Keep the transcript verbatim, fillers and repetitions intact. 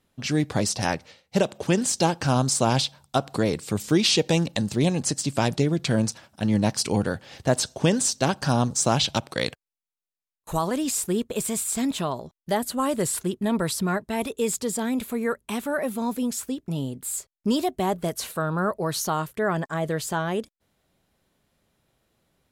luxury price tag. Hit up quince.com slash upgrade for free shipping and three sixty-five day returns on your next order. That's quince.com slash upgrade. Quality sleep is essential. That's why the Sleep Number Smart Bed is designed for your ever-evolving sleep needs. Need a bed that's firmer or softer on either side?